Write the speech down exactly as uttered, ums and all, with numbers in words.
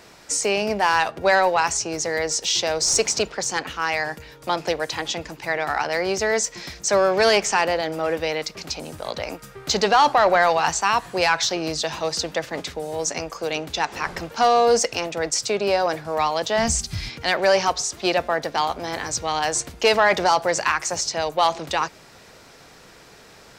Seeing that Wear O S users show sixty percent higher monthly retention compared to our other users, so we're really excited and motivated to continue building. To develop our Wear O S app, we actually used a host of different tools, including Jetpack Compose, Android Studio, and Horologist, and it really helps speed up our development as well as give our developers access to a wealth of documents